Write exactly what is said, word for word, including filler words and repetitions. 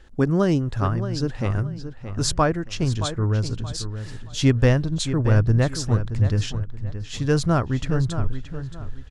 When laying time is at hand, the spider changes her residence. She abandons her web in excellent condition. She does not return to it.